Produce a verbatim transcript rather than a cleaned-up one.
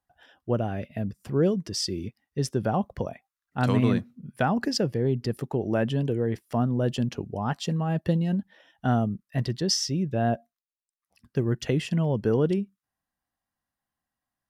what I am thrilled to see is the Valk play. I totally. mean, Valk is a very difficult legend, a very fun legend to watch, in my opinion. Um, and to just see that the rotational ability